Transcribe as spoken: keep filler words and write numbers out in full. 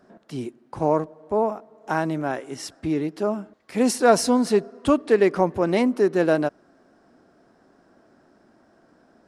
di corpo, anima e spirito, Cristo assunse tutte le componenti della natura